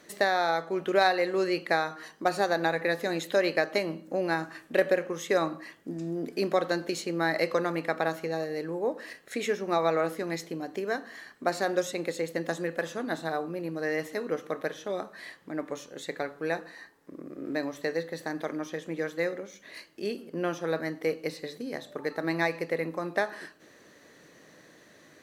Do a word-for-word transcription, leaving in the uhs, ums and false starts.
Esta cultural e lúdica basada na recreación histórica ten unha repercusión importantísima económica para a cidade de Lugo. Fixos unha valoración estimativa basándose en que seiscentas mil personas a un mínimo de dez euros por persoa, bueno, pois se calcula, ven ustedes que está en torno a seis millóns de euros, e non solamente eses días, porque tamén hai que ter en conta